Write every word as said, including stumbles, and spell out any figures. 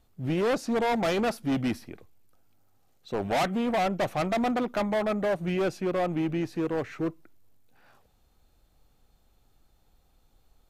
V A zero minus V B zero. So what we want, the fundamental component of V A zero and V B zero should